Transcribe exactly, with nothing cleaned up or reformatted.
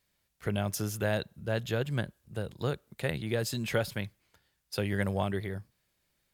pronounces that that judgment that, look, okay, you guys didn't trust me, so you're going to wander here.